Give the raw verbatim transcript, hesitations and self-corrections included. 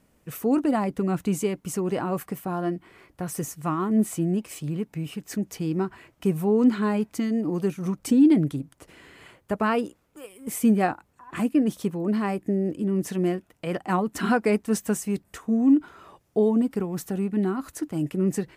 Vorbereitung auf diese Episode aufgefallen, dass es wahnsinnig viele Bücher zum Thema Gewohnheiten oder Routinen gibt. Dabei sind ja eigentlich Gewohnheiten in unserem Alltag etwas, das wir tun, ohne groß darüber nachzudenken. Unser